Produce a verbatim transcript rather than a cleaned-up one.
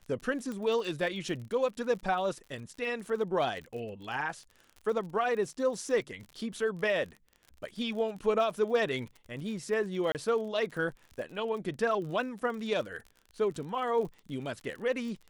The prince's will is that you should go up to the palace and stand for the bride, old lass, for the bride is still sick and keeps her bed. But he won't put off the wedding, and he says you are so like her that no one could tell one from the other. So tomorrow you must get ready